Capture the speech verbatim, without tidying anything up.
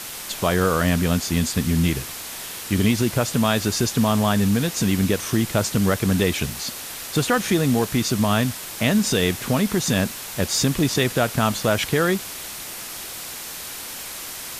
fire or ambulance the instant you need it. You can easily customize the system online in minutes and even get free custom recommendations. So start feeling more peace of mind and save twenty percent at simply safe dot com slash carry.